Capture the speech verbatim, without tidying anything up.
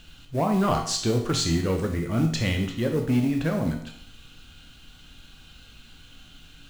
Why not still proceed over the untamed yet obedient element?